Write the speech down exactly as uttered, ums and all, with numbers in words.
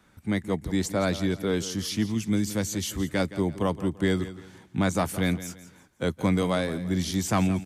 como é que ele podia estar a agir através dos seus discípulos, mas isso vai ser explicado pelo próprio Pedro mais à frente, quando ele vai dirigir-se à multidão.